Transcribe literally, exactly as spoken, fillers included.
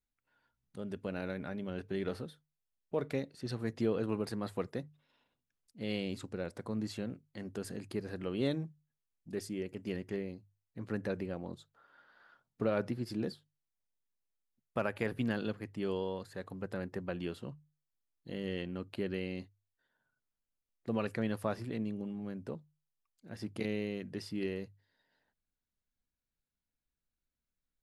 donde pueden haber animales peligrosos, porque si su objetivo es volverse más fuerte eh, y superar esta condición, entonces él quiere hacerlo bien, decide que tiene que enfrentar, digamos, pruebas difíciles para que al final el objetivo sea completamente valioso. Eh, no quiere tomar el camino fácil en ningún momento, así que decide